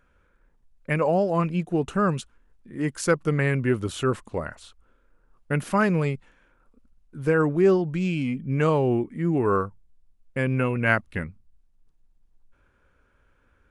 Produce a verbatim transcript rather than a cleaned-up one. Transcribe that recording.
And all on equal terms, except the man be of the serf class. And finally, there will be no ewer and no napkin.